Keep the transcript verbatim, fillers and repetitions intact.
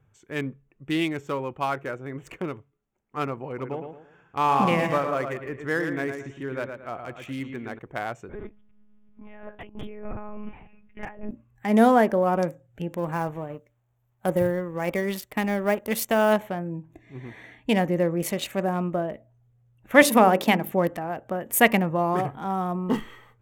And being a solo podcast, I think that's kind of unavoidable. Um, yeah. But like, it, it's very nice to hear that uh, achieved in that capacity. Yeah, thank you. Um, yeah. I know like a lot of people have like other writers kind of write their stuff and, mm-hmm. you know, do their research for them. But first of all, I can't afford that. But second of all, um,